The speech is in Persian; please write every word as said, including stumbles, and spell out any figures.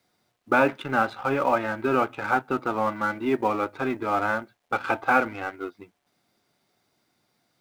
بلکه نسل‌های آینده را که حتی توانمندی بالاتری دارند به خطر می‌اندازیم.